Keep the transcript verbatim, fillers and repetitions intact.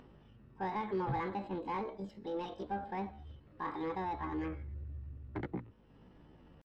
Juega como volante central y su primer equipo fue Patronato de Panamá.